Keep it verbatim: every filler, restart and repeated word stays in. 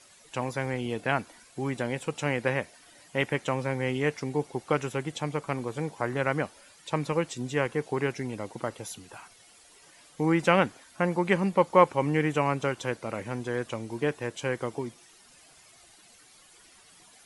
정상회의에 대한 우의장의 초청에 대해 에이펙 정상회의에 중국 국가주석이 참석하는 것은 관례라며 참석을 진지하게 고려 중이라고 밝혔습니다. 우의장은 한국이 헌법과 법률이 정한 절차에 따라 현재의 정국에 대처해가고 있